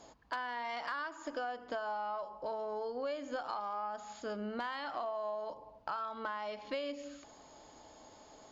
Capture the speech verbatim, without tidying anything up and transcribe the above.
I asked uh, with a smile on my face.